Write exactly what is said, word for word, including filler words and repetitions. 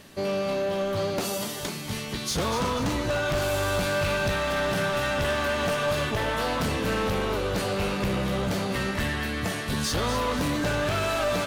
It's only love, only love. It's only love.